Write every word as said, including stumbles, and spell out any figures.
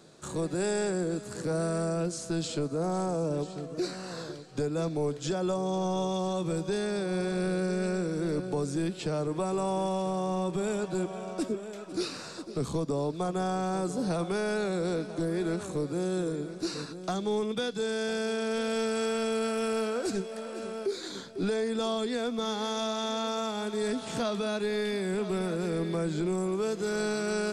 خودت خسته شدم دلمو جلا بده بازی کربلا بده به خدا من از همه غیر خودت امون بده لیلای من یک خبری به مجنون بده